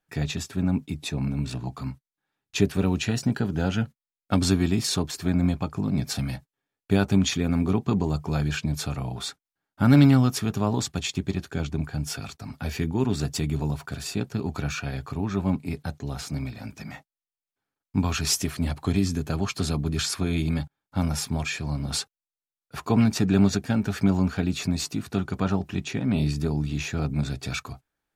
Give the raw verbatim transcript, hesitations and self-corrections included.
качественным и темным звуком. Четверо участников даже обзавелись собственными поклонницами. Пятым членом группы была клавишница Роуз. Она меняла цвет волос почти перед каждым концертом, а фигуру затягивала в корсеты, украшая кружевом и атласными лентами. «Боже, Стив, не обкурись до того, что забудешь свое имя», — она сморщила нос. В комнате для музыкантов меланхоличный Стив только пожал плечами и сделал еще одну затяжку.